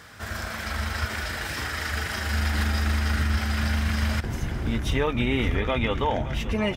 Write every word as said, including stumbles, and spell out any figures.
이 지역이 외곽이어도 시키는